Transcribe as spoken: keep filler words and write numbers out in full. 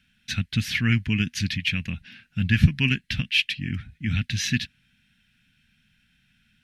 had to throw bullets at each other, and if a bullet touched you, you had to sit